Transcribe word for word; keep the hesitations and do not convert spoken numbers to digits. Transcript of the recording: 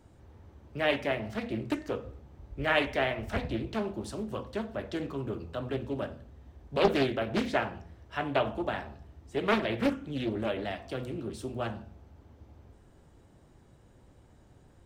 ngày càng phát triển tích cực, ngày càng phát triển trong cuộc sống vật chất và trên con đường tâm linh của mình. Bởi vì bạn biết rằng hành động của bạn sẽ mang lại rất nhiều lợi lạc cho những người xung quanh.